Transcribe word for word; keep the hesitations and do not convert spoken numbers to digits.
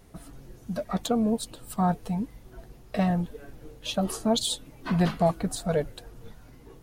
The uttermost farthing, and shall search their pockets for it.